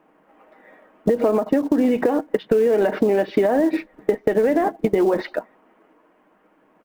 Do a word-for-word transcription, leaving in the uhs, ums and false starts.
De formación jurídica, estudió en las universidades de Cervera y de Huesca.